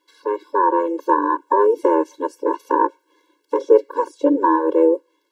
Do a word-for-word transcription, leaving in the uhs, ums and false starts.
lle chwarae'n dda oedd e wythnos diwethaf, felly'r cwestiwn mawr yw,